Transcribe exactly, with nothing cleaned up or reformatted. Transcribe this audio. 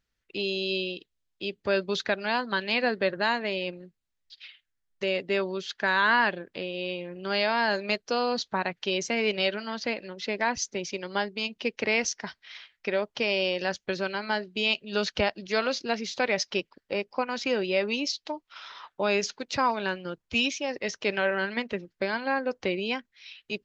y, y pues buscar nuevas maneras, ¿verdad? De, de, de buscar eh, nuevos métodos para que ese dinero no se, no se gaste, sino más bien que crezca. Creo que las personas más bien, los que yo los, las historias que he conocido y he visto o he escuchado en las noticias es que normalmente se pegan la lotería